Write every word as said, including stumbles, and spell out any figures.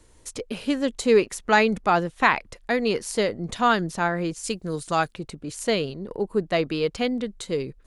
hitherto explained by the fact only at certain times are his signals likely to be seen, or could they be attended to?